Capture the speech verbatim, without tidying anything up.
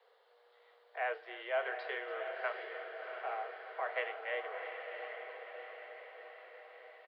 as the other two are becoming uh, are heading negative.